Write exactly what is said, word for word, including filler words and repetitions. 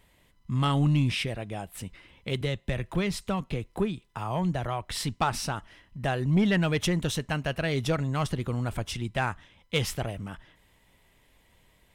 ma unisce, ragazzi, ed è per questo che qui a Onda Rock si passa dal millenovecentosettantatré ai giorni nostri con una facilità estrema.